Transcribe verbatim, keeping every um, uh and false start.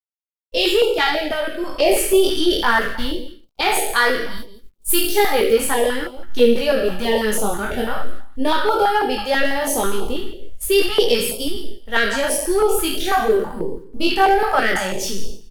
ଏହି କ୍ୟାଲେଣ୍ଡରକୁ S C E R T, S I E, ଶିକ୍ଷା ନିର୍ଦ୍ଦେଶାଳୟ, କେନ୍ଦ୍ରୀୟ ବିଦ୍ୟାଳୟ ସଂଗଠନ, ନବୋଦୟ ବିଦ୍ୟାଳୟ ସମିତି, ସି ବି ଏସ୍ ଇ, ରାଜ୍ୟ ସ୍କୁଲ ଶିକ୍ଷା ବୋର୍ଡକୁ ବିତରଣ କରାଯାଇଛି।